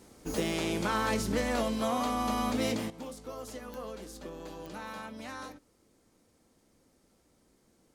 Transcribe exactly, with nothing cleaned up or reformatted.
Tem mais meu nome, buscou seu ouro, escou na minha